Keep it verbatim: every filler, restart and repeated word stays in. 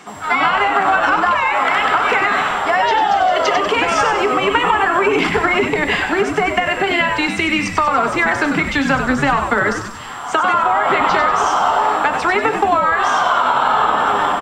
Not everyone. Okay. Okay. Yeah, just, in case uh, you, you may want to re, re, restate that opinion after you see these photos. Here are some pictures of Griselle first. Some before pictures. Got three befores.